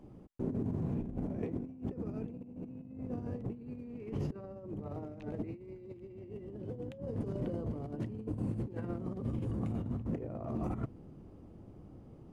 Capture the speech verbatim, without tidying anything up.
Hey buddy, I need somebody. What about you now? Yeah.